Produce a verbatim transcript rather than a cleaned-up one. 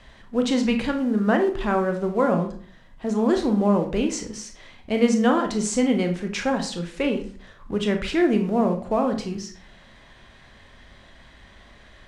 which is becoming the money power of the world, has little moral basis, and is not a synonym for trust or faith, which are purely moral qualities.